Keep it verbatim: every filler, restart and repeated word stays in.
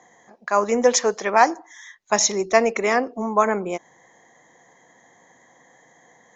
gaudint del seu treball, facilitant i creant un bon ambient.